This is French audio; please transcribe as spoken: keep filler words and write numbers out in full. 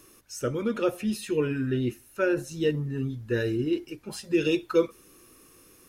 Sa monographie sur les Phasianidae est considérée comme